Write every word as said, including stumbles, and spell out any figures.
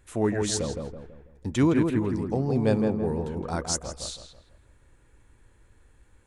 for yourself, and do it if you are the only man in the world who acts thus.